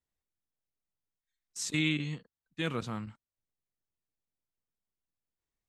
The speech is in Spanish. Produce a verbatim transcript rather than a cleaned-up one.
Sí, tienes razón.